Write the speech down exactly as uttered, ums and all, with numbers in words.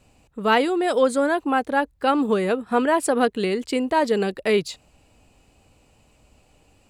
वायुमे ओज़ोनक मात्रा कम होयब हमरासभक लेल चिन्ताजनक अछि।